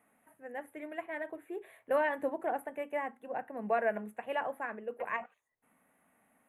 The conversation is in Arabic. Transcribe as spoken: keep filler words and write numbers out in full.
في نفس اليوم اللي احنا هناكل فيه، اللي هو انتوا بكره اصلا كده كده هتجيبوا اكل من بره، انا مستحيل اقف اعمل لكم اكل.